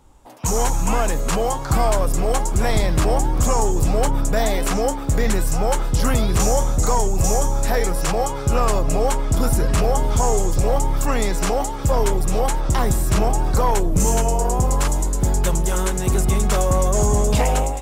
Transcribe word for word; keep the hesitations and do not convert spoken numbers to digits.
More money, more cars, more land, more clothes, more bags, more business, more dreams, more goals, more haters, more love, more pussy, more hoes, more friends, more foes, more ice, more gold. More, them young niggas getting gold.